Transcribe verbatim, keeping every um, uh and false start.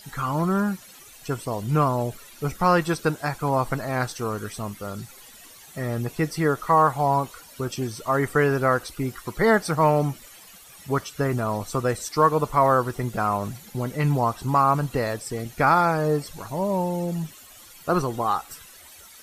Counter? Chip's all, no, it was probably just an echo off an asteroid or something. And the kids hear a car honk, which is Are You Afraid of the Dark speak for parents are home, which they know, so they struggle to power everything down. When in walks Mom and Dad saying, guys, we're home. That was a lot.